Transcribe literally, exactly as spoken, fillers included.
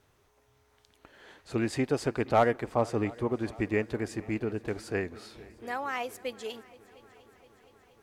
Solicita a secretária que faça a leitura do expediente recebido de terceiros. Não há expediente.